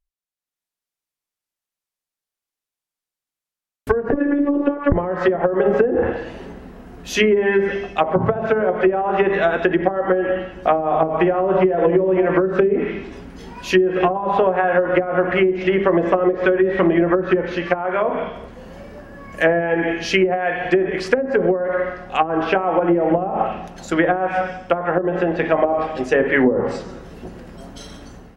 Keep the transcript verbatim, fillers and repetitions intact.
First individual is Doctor Marcia Hermanson. She is a professor of theology at the Department uh, of Theology at Loyola University. She has also had her, got her P H D from Islamic Studies from the University of Chicago. And she had did extensive work on Shah Wali Allah. So we asked Doctor Hermanson to come up and say a few words.